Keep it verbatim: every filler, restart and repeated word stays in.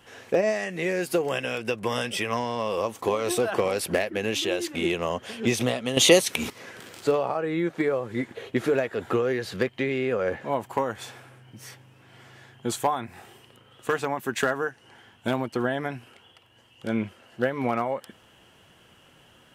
And here's the winner of the bunch, you know, of course, of course, Matt Miniszewski, you know, he's Matt Miniszewski. So how do you feel? You, you feel like a glorious victory, or? Oh, of course. It's, it was fun. First I went for Trevor, then I went to Raymond, then Raymond went out.